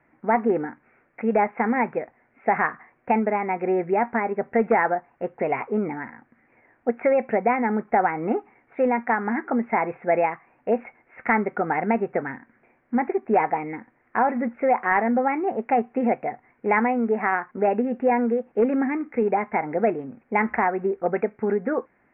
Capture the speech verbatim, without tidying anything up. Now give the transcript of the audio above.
වගේම ක්‍රීඩා සමාජ සහ කැන්බරා නගරයේ ව්‍යාපාරික ප්‍රජාව එක් වෙලා ඉන්නවා. උත්සවයේ ප්‍රධාන අමුත්ත වන්නේ ශ්‍රී ලංකා මහ කොමසාරිස්වරයා එස් ස්කන්ද කුමාර මැතිතුමා. මතක තියාගන්න අවුරුදු උත්සවය ආරම්භ වන්නේ එකයි තිහට ළමයින්ගේ හා වැඩිහිටියන්ගේ එලිමහන් ක්‍රීඩා තරඟ වලින්. ලංකාවේදී ඔබට පුරුදු